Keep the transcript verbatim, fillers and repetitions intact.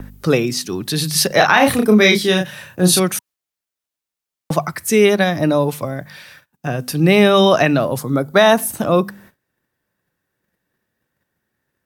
plays doet. Dus het is eigenlijk een beetje een soort over acteren en over uh, toneel en over Macbeth ook.